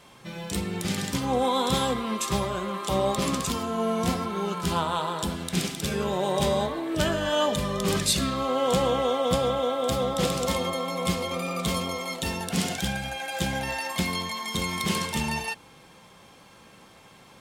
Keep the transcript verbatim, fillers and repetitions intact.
暖春风烛塔，永乐无穷。